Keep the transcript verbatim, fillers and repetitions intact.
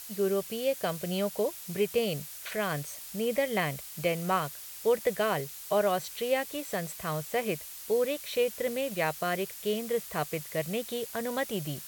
यूरोपीय कंपनियों को ब्रिटेन, फ्रांस, नीदरलैंड, डेनमार्क, पुर्तगाल और ऑस्ट्रिया की संस्थाओं सहित पूरे क्षेत्र में व्यापारिक केंद्र स्थापित करने की अनुमति दी।